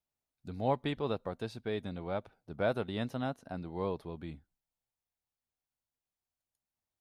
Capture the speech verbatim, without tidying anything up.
The more people that participate in the web, the better the internet and the world will be.